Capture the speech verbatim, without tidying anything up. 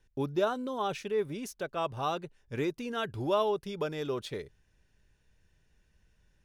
ઉદ્યાનનો આશરે વીસ ટકા ભાગ રેતીના ઢૂવાઓથી બનેલો છે.